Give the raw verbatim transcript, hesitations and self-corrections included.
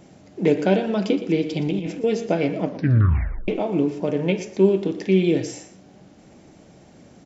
The current market play can be influenced by an optimistic outlook for the next two to three years.